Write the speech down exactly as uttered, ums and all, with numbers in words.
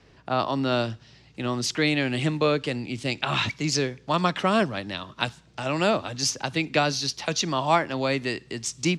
uh, on the, you know, on the screen or in a hymn book, and you think, ah, oh, these are, why am I crying right now? I I don't know. I just, I think God's just touching my heart in a way that it's deep